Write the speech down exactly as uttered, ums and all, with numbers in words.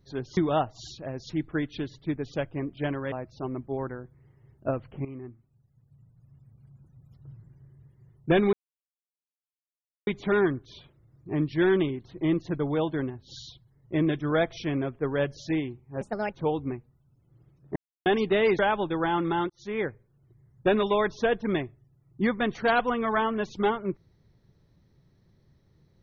to us as He preaches to the second generation on the border of Canaan. Then we returned and journeyed into the wilderness in the direction of the Red Sea, as the Lord told me. And many days traveled around Mount Seir. Then the Lord said to me, "You've been traveling around this mountain